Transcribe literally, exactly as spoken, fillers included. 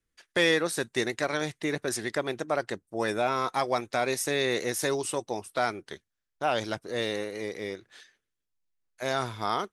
pero se tiene que revestir específicamente para que pueda aguantar ese, ese uso constante. ¿Sabes? La- eh, eh, el- eh, ajá,